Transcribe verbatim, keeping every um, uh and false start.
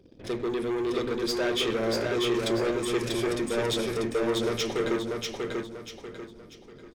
I think when you when you look at the stat sheet, uh, ability to win fifty fifty balls, I think that was much quicker, much quicker, much quicker, much quicker.